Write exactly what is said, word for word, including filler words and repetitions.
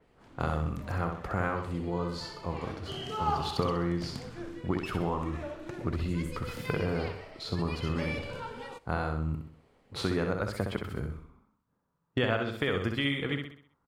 um, how proud he was of the, of the stories, which one would he prefer someone to read. Um, so yeah, let's catch up with him. Yeah, how does it feel? Did you have you